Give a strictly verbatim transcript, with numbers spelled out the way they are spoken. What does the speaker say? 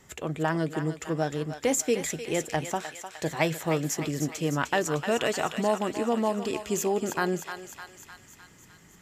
und lange genug drüber reden. Deswegen kriegt ihr jetzt einfach drei Folgen zu diesem Thema. Also hört euch auch morgen und übermorgen die Episoden an.